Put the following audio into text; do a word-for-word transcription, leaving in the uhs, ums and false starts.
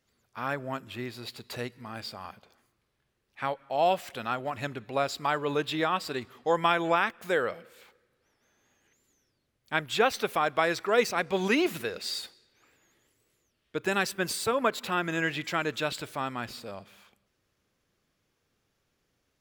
I want Jesus to take my side. How often I want him to bless my religiosity or my lack thereof. I'm justified by his grace. I believe this. But then I spend so much time and energy trying to justify myself.